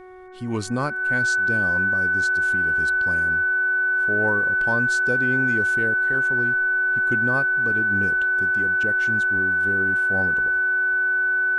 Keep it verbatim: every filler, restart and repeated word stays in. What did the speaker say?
He was not cast down by this defeat of his plan, for upon studying the affair carefully, he could not but admit that the objections were very formidable.